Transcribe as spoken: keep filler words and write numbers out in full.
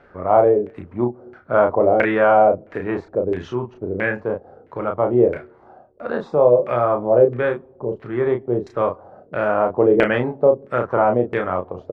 lavorare di più eh, con l'area tedesca del sud, specialmente con la Baviera. Adesso eh, vorrebbe costruire questo eh, collegamento eh, tramite un'autostrada.